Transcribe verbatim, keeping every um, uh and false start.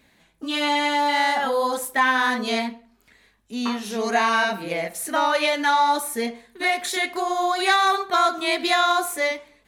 nie ustanie. I żurawie w swoje nosy wykrzykują pod niebiosy.